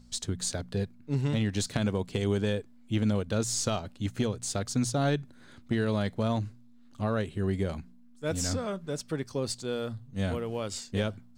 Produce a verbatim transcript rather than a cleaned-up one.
to accept it, mm-hmm. and you're just kind of okay with it, even though it does suck. You feel it sucks inside, but you're like, well, all right, here we go. That's you know? uh, that's pretty close to yeah. what it was. Yep. Yeah.